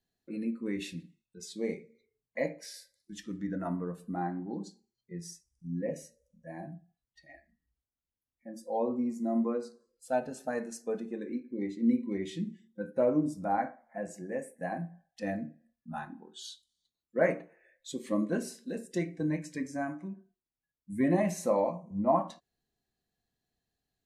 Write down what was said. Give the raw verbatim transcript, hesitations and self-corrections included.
an equation this way. X, which could be the number of mangoes, is less than ten. Hence, all these numbers satisfy this particular equation, equation that Tarun's bag has less than ten mangoes. Right? So from this, let's take the next example. Vinay saw not